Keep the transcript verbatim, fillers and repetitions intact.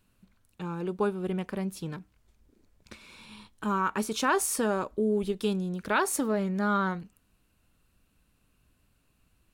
«Любовь во время карантина». А сейчас у Евгении Некрасовой на